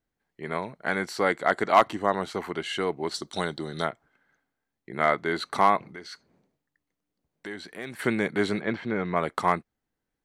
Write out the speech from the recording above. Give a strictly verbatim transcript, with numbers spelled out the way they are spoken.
You know, and it's like I could occupy myself with a show, but what's the point of doing that? You know, there's con there's there's infinite there's an infinite amount of content